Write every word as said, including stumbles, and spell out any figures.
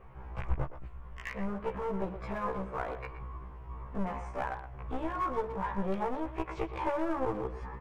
And look at how big toe is like messed up. Ew, little honey, fix your toes.